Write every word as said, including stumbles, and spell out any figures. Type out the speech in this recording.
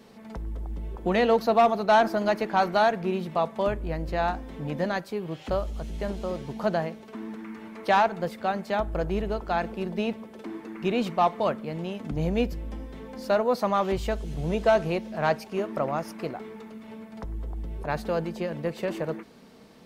पुणे लोकसभा मतदारसंघाचे खासदार गिरीश बापट यांच्या निधनाचे वृत्त अत्यंत दुःखद आहे। चार दशकांच्या प्रदीर्घ कारकिर्दीत गिरीश बापट यांनी नेहमीच सर्वसमावेशक भूमिका घेत राजकीय प्रवास केला। राष्ट्रवादीचे अध्यक्ष शरद